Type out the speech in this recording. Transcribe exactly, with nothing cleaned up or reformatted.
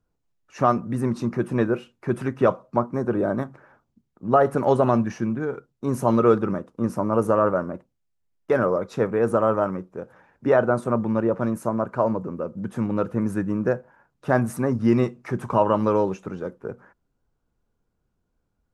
Şu an bizim için kötü nedir? Kötülük yapmak nedir yani? Light'ın o zaman düşündüğü insanları öldürmek, insanlara zarar vermek. Genel olarak çevreye zarar vermekti. Bir yerden sonra bunları yapan insanlar kalmadığında, bütün bunları temizlediğinde kendisine yeni kötü kavramları oluşturacaktı.